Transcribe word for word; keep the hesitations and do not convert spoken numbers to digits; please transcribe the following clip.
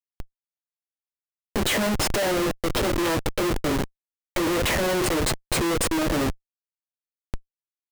He transforms the kidnapped infant and returns it to its mother.